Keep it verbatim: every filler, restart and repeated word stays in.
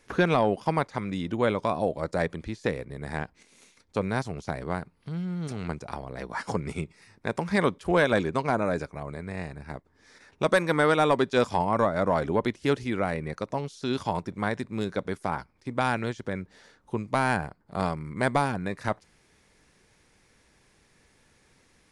เพื่อนเราเข้ามาทำดีด้วยแล้วก็เอาอกเอาใจเป็นพิเศษเนี่ยนะฮะจนน่าสงสัยว่าอืมมันจะเอาอะไรวะคนนี้นะต้องให้เราช่วยอะไรหรือต้องการอะไรจากเราแน่ๆนะครับแล้วเป็นกันไหมเวลาเราไปเจอของอร่อยๆหรือว่าไปเที่ยวทีไรเนี่ยก็ต้องซื้อของติดไม้ติดมือกลับไปฝากที่บ้านไม่ว่าจะเป็นคุณป้าแม่บ้านนะครับ